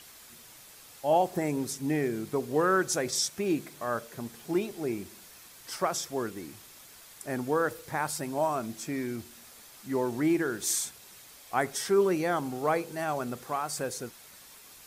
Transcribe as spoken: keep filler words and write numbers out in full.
all things new. The words I speak are completely trustworthy and worth passing on to your readers. I truly am right now in the process of